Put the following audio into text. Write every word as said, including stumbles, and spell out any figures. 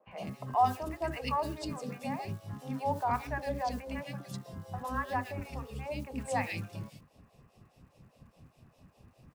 है। और तुम जब एक और चीज होती है कि वो काम करने जाती है कुछ, वहाँ जाके सोचते हैं किस लिए आई थी।